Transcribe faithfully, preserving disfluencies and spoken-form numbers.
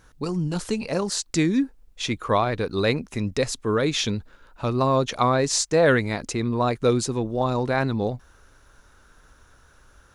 "Will nothing else do?" she cried at length in desperation, her large eyes staring at him like those of a wild animal.